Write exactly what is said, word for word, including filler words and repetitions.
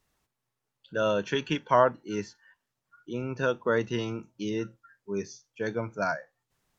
The tricky part is integrating it with Dragonfly.